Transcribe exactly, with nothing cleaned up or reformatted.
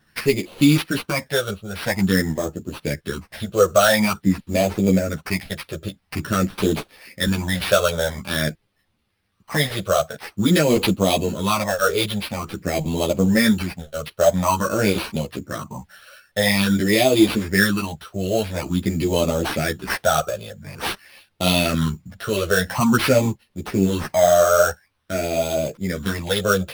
take a fees perspective and from the secondary market perspective. People are buying up these massive amount of tickets to, to concerts and then reselling them at crazy profits. We know it's a problem. A lot of our agents know it's a problem. A lot of our managers know it's a problem. All of our artists know it's a problem. And the reality is there's very little tools that we can do on our side to stop any of this. Um, the tools are very cumbersome. The tools are, uh, you know, very labor intensive.